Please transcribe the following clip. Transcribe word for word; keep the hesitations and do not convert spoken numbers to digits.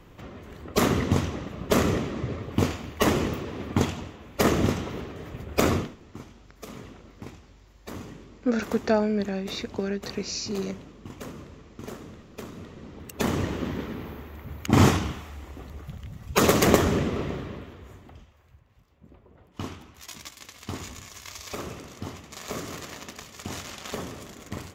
Воркута — умирающий город России.